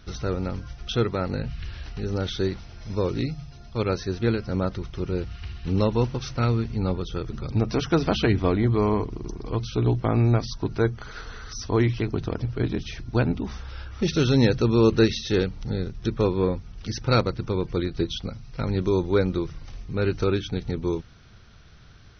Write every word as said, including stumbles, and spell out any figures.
zostały nam przerwane nie z naszej woli oraz jest wiele tematów, które nowo powstały i nowo trzeba wykonać. No troszkę z waszej woli, bo odszedł pan na skutek swoich, jakby to ładnie powiedzieć, błędów? Myślę, że nie. To było odejście typowo i sprawa typowo polityczna. Tam nie było błędów merytorycznych, nie było